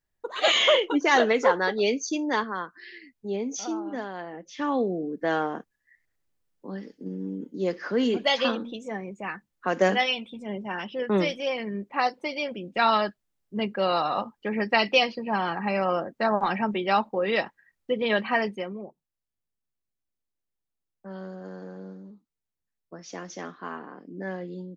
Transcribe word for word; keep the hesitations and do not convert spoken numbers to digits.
一下子没想到年轻的哈，年轻的跳舞的，我嗯也可以。我再给你提醒一下。好的。我再给你提醒一下，是最近、嗯、他最近比较那个，就是在电视上还有在网上比较活跃，最近有他的节目。嗯、呃，我想想哈，那应